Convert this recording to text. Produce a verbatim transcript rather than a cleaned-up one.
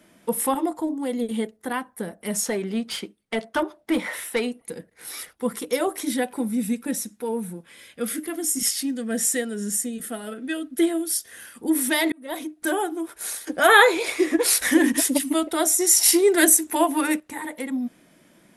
A forma como ele retrata essa elite é tão perfeita, porque eu que já convivi com esse povo, eu ficava assistindo umas cenas assim e falava, meu Deus, o velho garritano, ai, tipo, eu tô assistindo esse povo, cara, ele